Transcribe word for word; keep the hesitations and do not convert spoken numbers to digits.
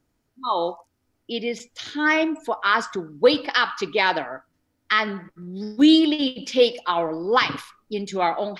No, it is time for us to wake up together and really take our life into our own